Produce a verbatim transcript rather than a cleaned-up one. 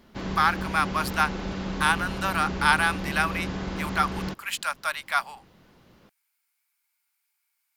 पार्कमा बस्दा आनन्द र आराम दिलाउने एउटा उत्कृष्ट तरिका हो।